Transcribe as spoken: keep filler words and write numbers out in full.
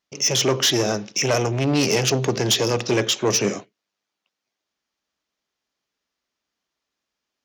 És l'oxidant i l'alumini és un potenciador de l'explosió.